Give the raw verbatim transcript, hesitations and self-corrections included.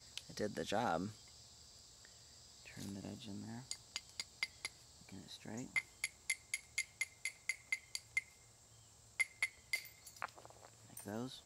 it did the job. Turn that edge in there. Get it straight. Like those.